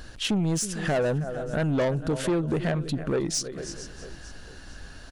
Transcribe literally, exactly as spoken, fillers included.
She missed Helen and longed to fill the empty place.